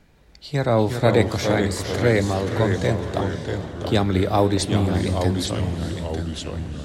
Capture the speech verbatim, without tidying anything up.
Hieraŭ Fradeko ŝajnis tre malkontenta, kiam li aŭdis mian intencojn.